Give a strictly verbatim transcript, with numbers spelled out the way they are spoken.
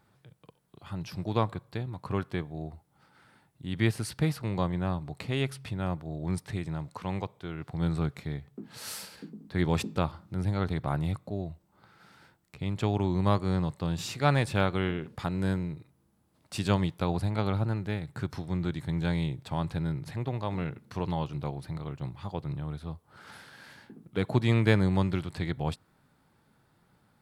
한 중고등학교 때 막 그럴 때 뭐 이비에스 스페이스 공감이나 뭐 케이엑스피나 뭐 온스테이지나 뭐 그런 것들 보면서 이렇게 되게 멋있다는 생각을 되게 많이 했고, 개인적으로 음악은 어떤 시간의 제약을 받는 지점이 있다고 생각을 하는데 그 부분들이 굉장히 저한테는 생동감을 불어넣어 준다고 생각을 좀 하거든요. 그래서 레코딩된 음원들도 되게 멋있